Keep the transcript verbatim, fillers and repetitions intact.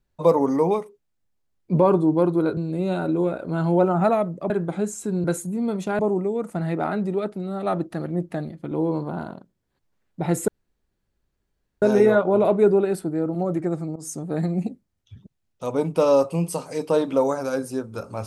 الابر واللور. برضو برضو لان هي اللي هو ما هو لو هلعب ابر بحس ان بس دي ما مش عارف ابر ولور، فانا هيبقى عندي الوقت ان انا العب التمارين التانية، فاللي هو ما بحسها اللي هي ايوه. ولا ابيض ولا اسود، هي رمادي كده في النص، فاهمني؟ طب انت تنصح ايه طيب لو واحد عايز يبدأ مثلا؟